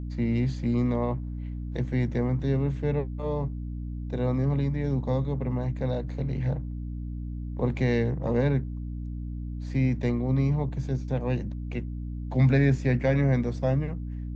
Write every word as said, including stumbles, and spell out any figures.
Sí, sí, no. Definitivamente yo prefiero tener un hijo lindo y educado que permanezca la que elija. Porque, a ver, si tengo un hijo que se desarrolla, que cumple dieciocho años en dos años,